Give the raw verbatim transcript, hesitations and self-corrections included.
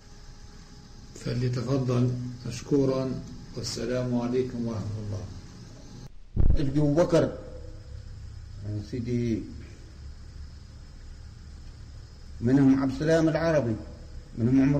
فليتفضل مشكورا، والسلام عليكم ورحمة الله. ابن أبو بكر سيدي منهم عبد السلام العربي، منهم عمر